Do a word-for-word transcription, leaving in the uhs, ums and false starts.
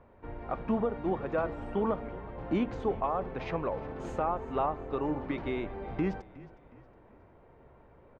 अक्टूबर दो हज़ार सोलह में एक सौ आठ दशमलव सात लाख करोड़ रुपए के डिजिटल